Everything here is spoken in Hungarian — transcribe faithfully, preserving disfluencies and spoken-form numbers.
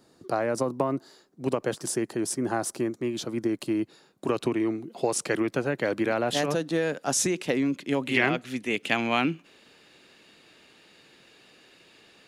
pályázatban. Budapesti székhelyű színházként mégis a vidéki kuratóriumhoz kerültetek elbírálásra. Tehát, hogy a székhelyünk jogilag Igen. vidéken van.